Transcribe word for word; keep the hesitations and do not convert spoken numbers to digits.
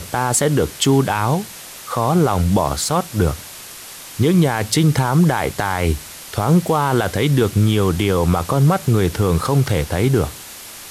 ta sẽ được chu đáo, khó lòng bỏ sót được. Những nhà trinh thám đại tài thoáng qua là thấy được nhiều điều mà con mắt người thường không thể thấy được.